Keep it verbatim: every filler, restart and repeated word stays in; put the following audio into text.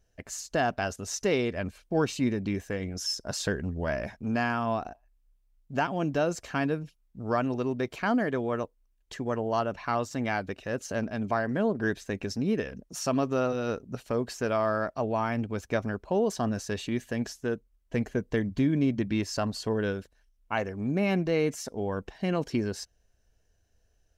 step as the state and force you to do things a certain way. Now, that one does kind of run a little bit counter to what to what a lot of housing advocates and environmental groups think is needed. Some of the the folks that are aligned with Governor Polis on this issue thinks that think that there do need to be some sort of either mandates or penalties